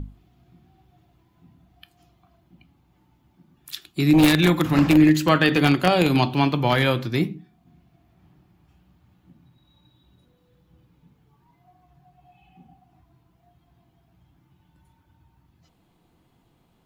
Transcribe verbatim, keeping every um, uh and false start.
ఇది నియర్లీ ఒక twenty minutes పాటు అయితే కనుక మొత్తం అంతా బాయిల్ అవుతుంది.